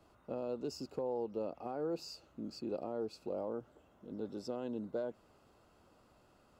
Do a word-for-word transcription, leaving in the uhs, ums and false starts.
Uh, this is called uh, iris. You can see the iris flower, and the design in the back